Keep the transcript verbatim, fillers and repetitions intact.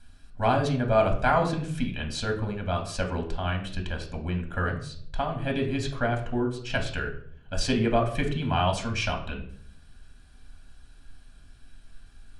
Rising about a thousand feet and circling about several times to test the wind currents, Tom headed his craft towards Chester, a city about fifty miles from Shopton.